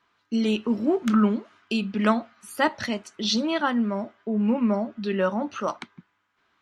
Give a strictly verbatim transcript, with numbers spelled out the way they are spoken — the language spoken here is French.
Les roux blonds et blancs s'apprêtent généralement au moment de leur emploi.